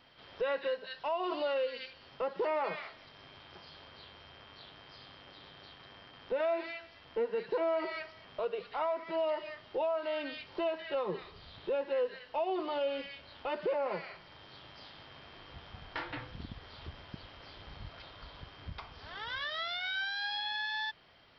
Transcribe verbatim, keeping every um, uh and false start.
That is only a test. This is a test of the outer warning system. This is only a test.